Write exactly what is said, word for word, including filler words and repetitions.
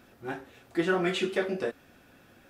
né? Porque geralmente o que acontece?